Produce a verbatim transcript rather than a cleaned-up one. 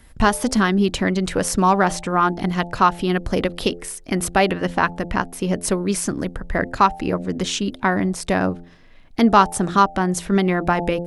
Past the time, he turned into a small restaurant and had coffee and a plate of cakes, in spite of the fact that Patsy had so recently prepared coffee over the sheet iron stove and bought some hot buns from a nearby bakery.